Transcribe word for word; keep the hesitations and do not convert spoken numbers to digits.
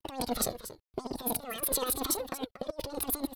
Confession. Maybe because it's been a while since your last confession.